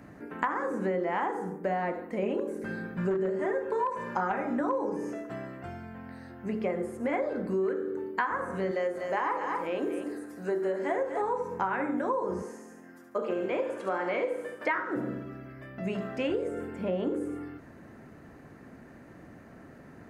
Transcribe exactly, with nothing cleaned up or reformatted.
as well as bad things with the help of our nose. We can smell good as well as bad things with the help of our nose. Okay, next one is tongue. We taste things